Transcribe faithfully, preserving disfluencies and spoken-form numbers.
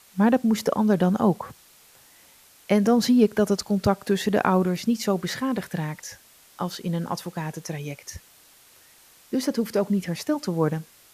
Maar dat moest de ander dan ook. En dan zie ik dat het contact tussen de ouders niet zo beschadigd raakt als in een advocatentraject. Dus dat hoeft ook niet hersteld te worden.